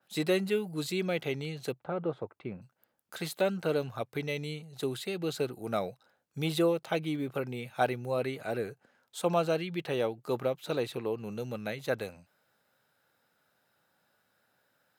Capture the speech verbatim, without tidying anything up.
जिदाइनजौ गुजि मायथाइनि जोबथा दशकथिं खृष्टान धोरोम हाबफैनायनि जौसे बोसोर उनाव मिज' थागिबिफोरनि हारिमुआरि आरो समाजारि बिथायाव गोब्राब सोलाय-सोल' नुनो मोननाय जादों।